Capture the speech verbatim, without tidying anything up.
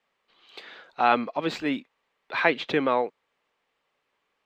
Um, obviously, H T M L